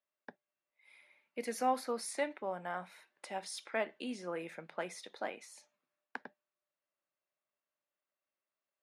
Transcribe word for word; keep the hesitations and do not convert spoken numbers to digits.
It is also simple enough to have spread easily from place to place.